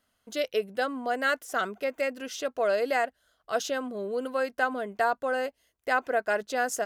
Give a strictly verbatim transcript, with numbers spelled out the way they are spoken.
जें एकदम मनांत सामकें तें दृश्य पळयल्यार अशें म्होंवून वयता म्हणटा पळय त्या प्रकारचें आसा.